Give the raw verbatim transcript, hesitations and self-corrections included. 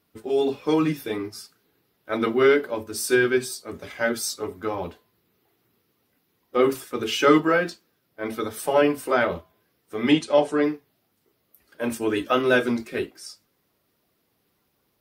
of all holy things, and the work of the service of the house of God, both for the showbread and for the fine flour, for meat offering and for the unleavened cakes.